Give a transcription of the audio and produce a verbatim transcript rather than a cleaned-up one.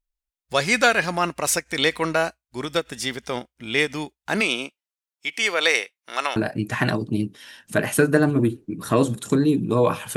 వహీదా రెహమాన్ ప్రసక్తి లేకుండా గురుదత్ జీవితం లేదు అని ఇటీవలే మనం لا امتحان او اتنين فالاحساس ده لما بي... خلاص بيدخل لي اللي هو